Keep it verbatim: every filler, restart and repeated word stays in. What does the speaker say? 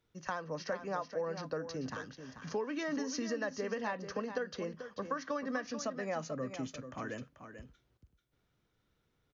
times while striking out four hundred thirteen times. Before we get into the season that David had in twenty thirteen, we're first going to mention something else that Ortiz took part in.